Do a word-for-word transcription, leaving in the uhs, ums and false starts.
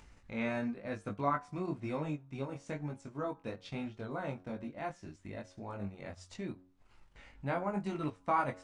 And as the blocks move, the only, the only segments of rope that change their length are the S's, the S one and the S two. Now I want to do a little thought experiment.